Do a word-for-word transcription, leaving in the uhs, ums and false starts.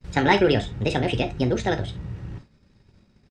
Semblar gloriós, deixa el meu xiquet i endús-te la tos.